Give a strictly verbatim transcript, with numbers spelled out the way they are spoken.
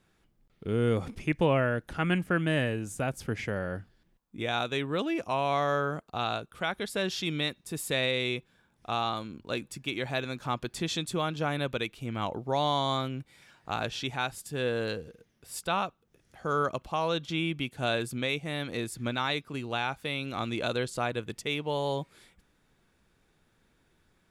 Ooh, people are coming for Miz, that's for sure. Yeah, they really are. Uh, Cracker says she meant to say, um, like, to get your head in the competition to Ongina, but it came out wrong. Uh, she has to stop her apology because Mayhem is maniacally laughing on the other side of the table.